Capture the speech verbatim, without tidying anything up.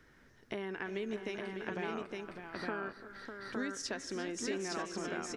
And it made me think about, think about her, her Ruth's testimony, seeing that all come about.